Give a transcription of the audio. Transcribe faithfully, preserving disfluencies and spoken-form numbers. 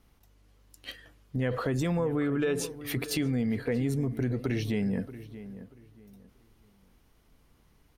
Необходимо выявлять эффективные механизмы предупреждения.